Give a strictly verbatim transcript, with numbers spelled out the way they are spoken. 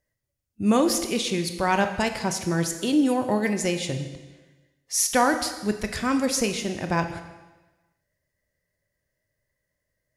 Most issues brought up by customers in your organization start with the conversation about